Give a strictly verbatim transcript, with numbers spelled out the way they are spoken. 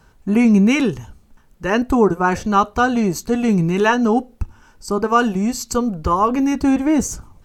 Lyngnild. Den tolvværsnatta lyste Lyngnild en opp, så det var lyst som dagen i turvis.